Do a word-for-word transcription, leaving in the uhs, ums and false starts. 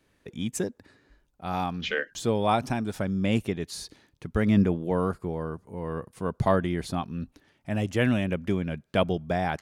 eats it. Um, sure. So a lot of times if I make it, it's to bring into work or, or for a party or something. And I generally end up doing a double batch.